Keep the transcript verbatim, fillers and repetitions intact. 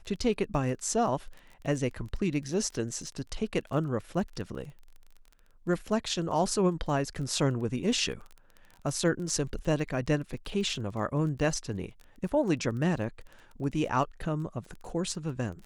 To take it by itself, as a complete existence, is to take it unreflectively. Reflection also implies concern with the issue, a certain sympathetic identification of our own destiny, if only dramatic, with the outcome of the course of events.